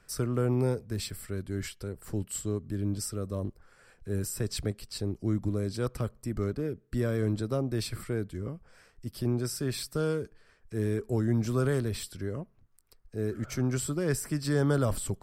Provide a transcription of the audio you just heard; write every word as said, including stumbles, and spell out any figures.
sırlarını deşifre ediyor. İşte Fultz'u birinci sıradan e, seçmek için uygulayacağı taktiği böyle bir ay önceden deşifre ediyor. İkincisi işte e, oyuncuları eleştiriyor. E, üçüncüsü de eski G M'e laf sokuyor.